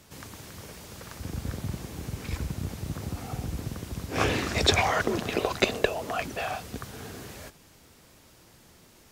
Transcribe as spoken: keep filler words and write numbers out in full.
It's hard when you look into them like that.